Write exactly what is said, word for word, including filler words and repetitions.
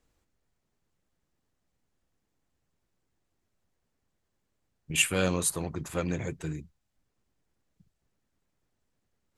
مش فاهم يا اسطى، ممكن تفهمني الحتة دي؟